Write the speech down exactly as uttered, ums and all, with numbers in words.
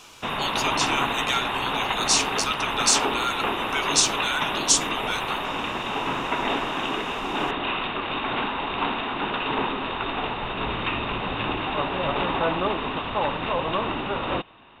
Entretient également des relations internationales opérationnelles dans son domaine.